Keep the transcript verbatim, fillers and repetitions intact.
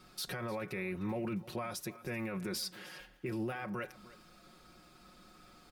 It's kind of like a molded plastic thing of this elaborate